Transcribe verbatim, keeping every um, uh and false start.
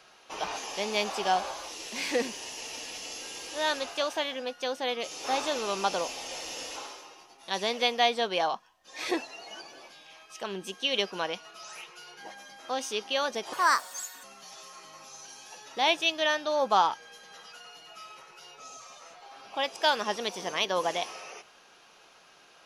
全然違う。うわ、めっちゃ押される、めっちゃ押される。大丈夫、マドロ。あ、全然大丈夫やわ。しかも持久力まで。よし、行くよ、絶対。ライジングランドオーバー。これ使うの初めてじゃない？動画で。